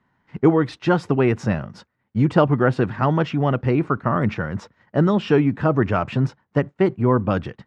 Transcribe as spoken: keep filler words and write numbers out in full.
It works just the way it sounds. You tell Progressive how much you want to pay for car insurance, and they'll show you coverage options that fit your budget.